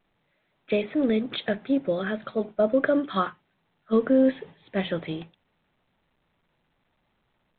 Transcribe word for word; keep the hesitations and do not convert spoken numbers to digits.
Jason Lynch of People has called bubblegum pop Hoku's specialty.